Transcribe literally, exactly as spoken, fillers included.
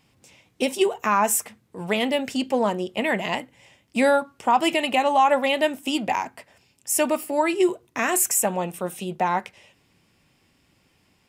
If you ask random people on the internet, you're probably going to get a lot of random feedback. So before you ask someone for feedback,